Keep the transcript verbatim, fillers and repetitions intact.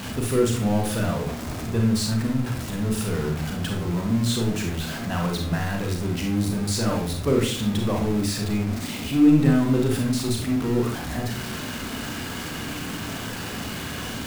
The first wall fell, then the second and the third, until the Roman soldiers, now as mad as the Jews themselves, burst into the holy city, hewing down the defenseless people at